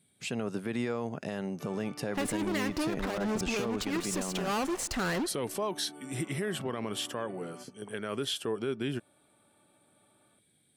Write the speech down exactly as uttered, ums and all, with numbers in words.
of the video, and the link to everything you need to interact with the show is going to be down there. All this time. So, folks, here's what I'm going to start with. And, and now this story, these are